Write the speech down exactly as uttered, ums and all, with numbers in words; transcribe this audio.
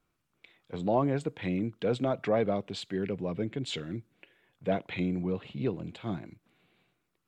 As long as the pain does not drive out the spirit of love and concern, that pain will heal in time.